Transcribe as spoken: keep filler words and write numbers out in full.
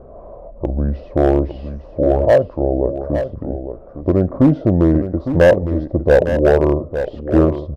a resource for hydroelectricity. But increasingly, it's not just about water scarcity.